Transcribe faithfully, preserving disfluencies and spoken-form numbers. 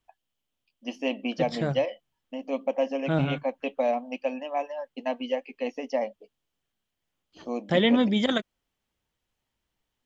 जिससे वीजा मिल अच्छा। जाए। नहीं तो पता चले हाँ कि हाँ। एक हफ्ते पर हम निकलने वाले हैं, बिना वीजा के कैसे जाएंगे, तो थाईलैंड में दिक्कत। वीजा लग